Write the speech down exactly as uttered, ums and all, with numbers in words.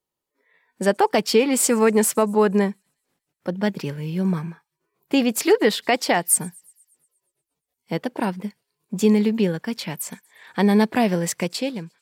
Зато качели сегодня свободны, — подбодрила ее мама. Ты ведь любишь качаться? Это правда. Дина любила качаться. Она направилась к качелям,